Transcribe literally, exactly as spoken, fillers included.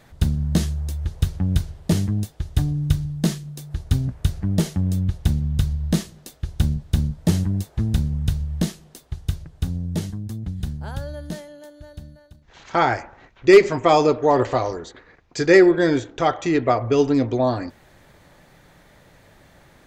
Hi, Dave from Fouled Up Waterfowlers. Today we're going to talk to you about building a blind.